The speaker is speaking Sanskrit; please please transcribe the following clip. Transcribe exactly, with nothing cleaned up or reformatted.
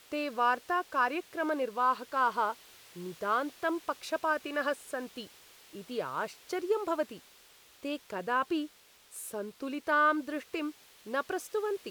ते वार्ताकार्यक्रमनिर्वाहकाः नितान्तं पक्षपातिनः सन्ति इति आश्चर्यं भवति। ते कदापि सन्तुलितां दृष्टिं न प्रस्तुवन्ति।